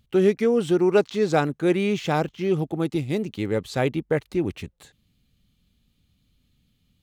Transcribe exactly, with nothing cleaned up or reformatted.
تُہۍ ہیٚکِو ضروٗرتٕچ زانٛکٲری شہرٕچ حکوٗمت ہِنٛد کہِ وٮ۪بسایٹہِ پٮ۪ٹھ تہِ وُچھِتھ ۔